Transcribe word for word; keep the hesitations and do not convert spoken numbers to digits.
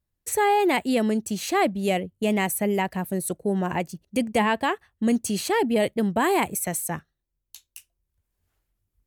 Musa yana iya minti sha biyar yana sallah kafin su koma aji, duk da haka minti sha biyar ɗin baya isassa.